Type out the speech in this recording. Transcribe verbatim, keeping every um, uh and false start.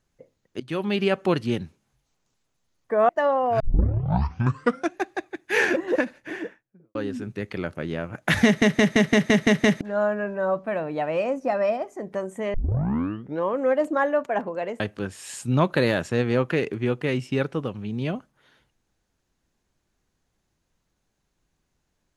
Yo me iría por Jen. Correcto. Oye, sentía que la fallaba. No, no, no, pero ya ves, ya ves, entonces, no, no eres malo para jugar esto. Ay, pues no creas, ¿eh? Veo que, veo que hay cierto dominio.